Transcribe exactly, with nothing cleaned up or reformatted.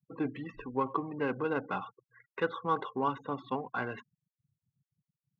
de bis voie Communale Bonaparte, quatre-vingt-trois, cinq cents à La